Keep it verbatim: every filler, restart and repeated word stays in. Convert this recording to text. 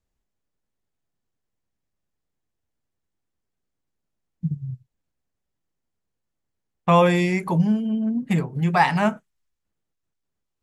Tôi cũng hiểu như bạn á.